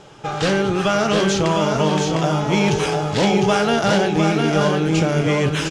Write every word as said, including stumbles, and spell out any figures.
دلبر و شاه و امیر موبل علی الکبیر